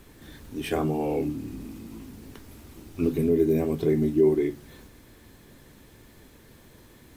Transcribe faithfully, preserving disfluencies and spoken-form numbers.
diciamo, quello che noi riteniamo tra i migliori